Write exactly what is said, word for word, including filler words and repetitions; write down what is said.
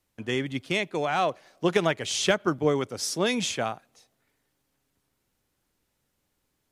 David. You can't go out looking like a shepherd boy with a slingshot.